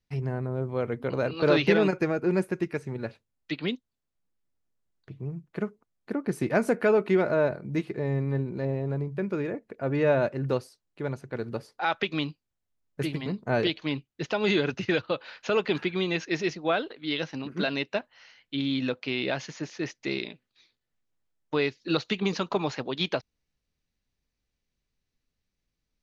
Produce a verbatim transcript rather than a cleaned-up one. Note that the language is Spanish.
Ay, no, no me puedo recordar, ¿No te pero tiene una dijeron tema, una estética similar. Pikmin? Pikmin, creo, creo que sí. Han sacado que iba a, dije, en el, en la Nintendo Direct había el dos, que iban a sacar el dos. Ah, Pikmin. ¿Es Pikmin, Pikmin? Ah, ya. Pikmin. Está muy divertido. Solo que en Pikmin es, es, es igual, llegas en un Ujú. planeta y lo que haces es este, pues los Pikmin son como cebollitas.